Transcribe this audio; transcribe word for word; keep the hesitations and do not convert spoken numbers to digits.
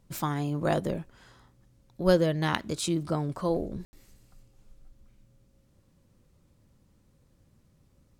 find whether whether or not that you've gone cold.